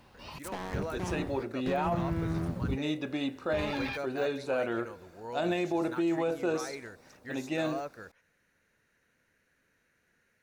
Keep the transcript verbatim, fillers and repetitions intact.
You don't realize it's able to be out. We need to be praying for those that are unable to be with us. And again,